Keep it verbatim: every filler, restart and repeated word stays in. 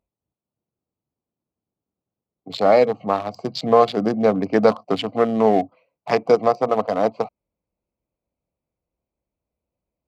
مش عارف، ما حسيتش إن هو شاددني قبل كده، كنت باشوف منه حتت مثلًا لمّا كان قاعد في